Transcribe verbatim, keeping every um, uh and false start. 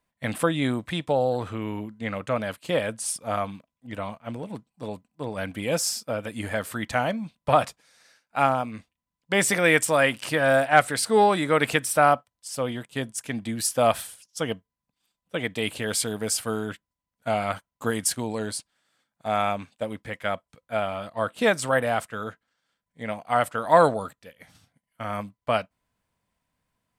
And for you people who, you know, don't have kids, um, you know, I'm a little, little, little envious uh, that you have free time. But um, basically, it's like uh, after school, you go to Kid Stop so your kids can do stuff. It's like a, like a daycare service for uh, grade schoolers um, that we pick up uh, our kids right after, you know, after our work day. Um, but